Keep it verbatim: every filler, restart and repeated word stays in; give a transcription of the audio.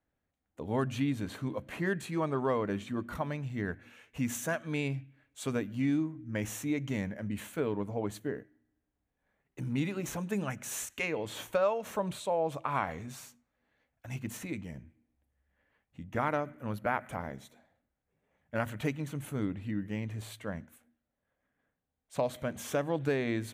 The Lord Jesus, who appeared to you on the road as you were coming here, he sent me so that you may see again and be filled with the Holy Spirit. Immediately, something like scales fell from Saul's eyes, and he could see again. He got up and was baptized. And after taking some food, he regained his strength. Saul spent several days